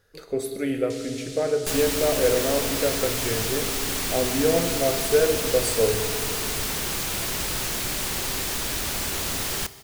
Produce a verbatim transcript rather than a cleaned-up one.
Costruì la principale azienda aeronautica francese, Avions Marcel Dassault.